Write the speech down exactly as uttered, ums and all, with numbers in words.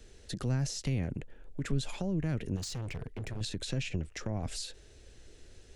It's a glass stand, which was hollowed out in the center into a succession of troughs.